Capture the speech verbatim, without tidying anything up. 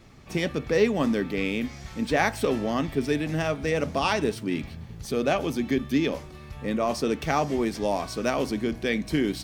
Tampa Bay won their game, and Jacksonville won because they didn't have they had a bye this week, so that was a good deal. And also the Cowboys lost, so that was a good thing too.